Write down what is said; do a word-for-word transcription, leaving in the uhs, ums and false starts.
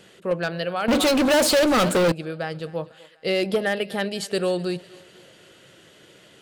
problemleri vardı. Çünkü biraz şey mantığı gibi bence bu. Ee, genelde kendi işleri olduğu